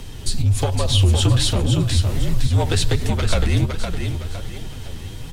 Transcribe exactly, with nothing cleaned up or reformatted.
Informações sobre saúde de uma perspectiva acadêmica,